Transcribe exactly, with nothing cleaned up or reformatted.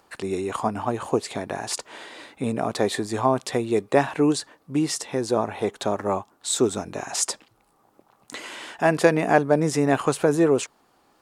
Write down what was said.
داخلی خانه‌های خود کرده است. این آتش‌سوزی‌ها طی ده روز بیست هزار هکتار را سوزانده است. انتونی البنیزی نخست وزیر